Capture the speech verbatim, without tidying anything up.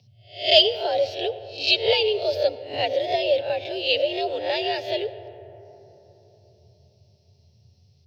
Rain forest లో zip lining కోసం భద్రతా ఏర్పాట్లు ఏవైనా ఉన్నాయా అసలు?